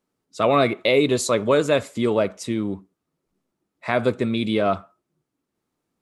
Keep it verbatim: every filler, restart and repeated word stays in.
So I want to like, A, just like, what does that feel like to have like the media